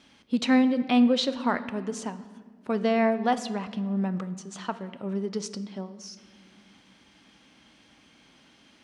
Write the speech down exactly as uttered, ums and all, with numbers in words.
He turned in anguish of heart toward the south, for there less racking remembrances hovered over the distant hills.